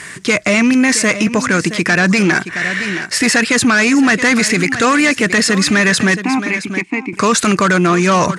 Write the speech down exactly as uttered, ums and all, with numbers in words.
και έμεινε σε υποχρεωτική καραντίνα. Στις αρχές Μαΐου μετέβη στη Βικτόρια και τέσσερις μέρες μετά βρέθηκε θετικός στον κορονοϊό.